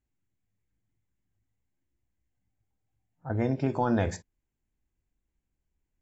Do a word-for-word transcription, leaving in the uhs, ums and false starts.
Again click on next.